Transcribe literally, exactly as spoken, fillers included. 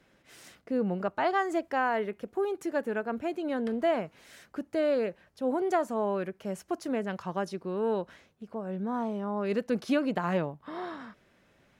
그 뭔가 빨간 색깔 이렇게 포인트가 들어간 패딩이었는데 그때 저 혼자서 이렇게 스포츠 매장 가가지고 이거 얼마예요? 이랬던 기억이 나요.